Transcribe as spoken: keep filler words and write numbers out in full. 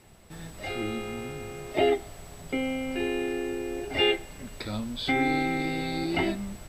Come sweet and